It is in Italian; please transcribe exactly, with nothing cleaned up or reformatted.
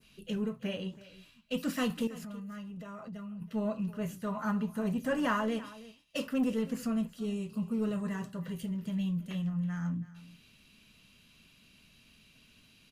europei. E tu sai che io sono ormai da, da un po' in questo ambito editoriale e quindi delle persone che, con cui ho lavorato precedentemente non,